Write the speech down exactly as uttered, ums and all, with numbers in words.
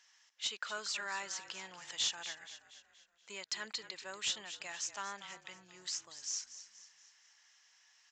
She closed her eyes again with a shudder. The attempted devotion of Gaston had been useless.